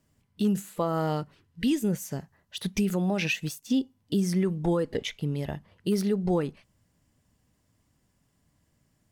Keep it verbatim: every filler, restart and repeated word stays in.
инфобизнеса, что ты его можешь вести из любой точки мира, из любой.